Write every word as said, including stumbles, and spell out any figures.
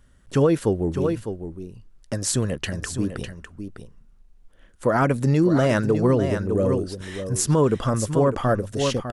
Joyful were we, Joyful were we, and soon it turned, to, soon weeping. It turned to weeping. For out of the new For land the whirlwind rose, and smote upon the forepart of the ship,